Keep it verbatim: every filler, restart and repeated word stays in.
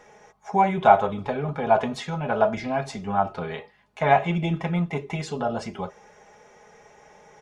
Fu aiutato ad interrompere la tensione dall'avvicinarsi di un altro re, che era evidentemente teso dalla situazione.